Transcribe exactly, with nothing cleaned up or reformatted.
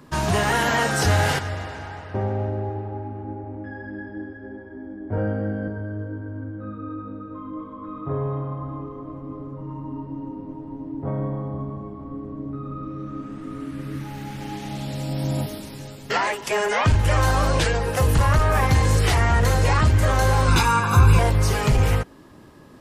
Like an echo in the forest, and a